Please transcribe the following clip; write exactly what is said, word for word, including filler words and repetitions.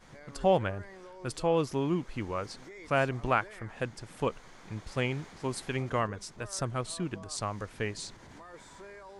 A tall man, as tall as Leloup he was, clad in black from head to foot, in plain, close-fitting garments that somehow suited the somber face.